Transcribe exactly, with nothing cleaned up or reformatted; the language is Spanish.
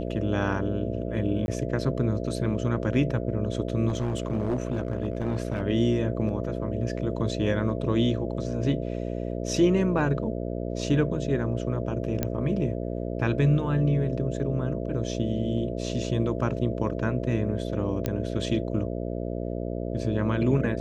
que la, el- en este caso pues nosotros tenemos una perrita, pero nosotros no somos como, uff, la perrita de nuestra vida, como otras familias que lo consideran otro hijo, cosas así. Sin embargo, sí lo consideramos una parte de la familia. Tal vez no al nivel de un ser humano, pero sí, sí siendo parte importante de nuestro, de nuestro círculo. Que se llama Luna.